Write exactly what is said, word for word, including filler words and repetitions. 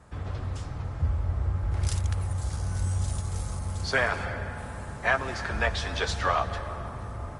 Sam, Amelie's connection just dropped.